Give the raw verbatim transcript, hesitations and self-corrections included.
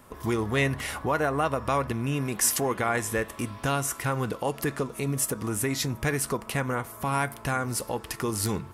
will win. What I love about the Mi Mix four, guys, that it does come with optical image stabilization, periscope camera, five times optical zoom.